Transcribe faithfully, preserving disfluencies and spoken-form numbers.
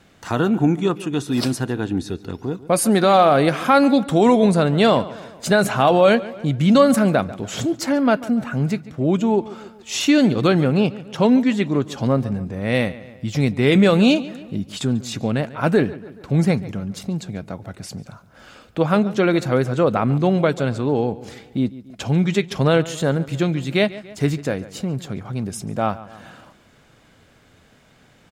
다른 공기업 쪽에서 이런 사례가 좀 있었다고요? 맞습니다. 이 한국도로공사는요, 지난 사월 이 민원 상담 또 순찰 맡은 당직 보조 오십팔 명이 정규직으로 전환됐는데 이 중에 네 명이 이 기존 직원의 아들, 동생 이런 친인척이었다고 밝혔습니다. 또 한국전력의 자회사죠, 남동발전에서도 이 정규직 전환을 추진하는 비정규직의 재직자의 친인척이 확인됐습니다.